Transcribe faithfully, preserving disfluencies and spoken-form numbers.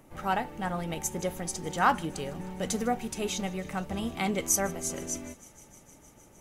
Product not only makes the difference to the job you do, but to the reputation of your company and its services.